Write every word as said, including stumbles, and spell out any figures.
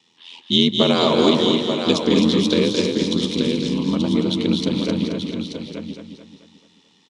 Y para hoy les pedimos a ustedes, les pedimos a ustedes, hermanos que nos están mirando, que nos están mirando.